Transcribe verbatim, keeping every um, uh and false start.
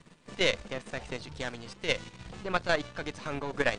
で、安崎選手極みにして、で、またいっかげつはん後ぐらい